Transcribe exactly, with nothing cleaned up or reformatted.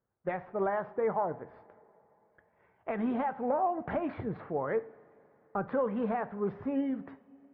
That's the last day harvest. And he hath long patience for it, until he hath received